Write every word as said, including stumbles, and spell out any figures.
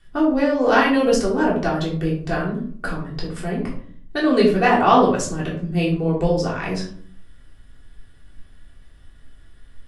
Oh, well, I noticed a lot of dodging being done, commented Frank. And only for that, all of us might have made more bullseyes.